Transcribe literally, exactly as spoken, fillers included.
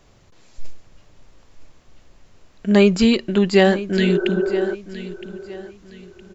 найди дудя на ютубе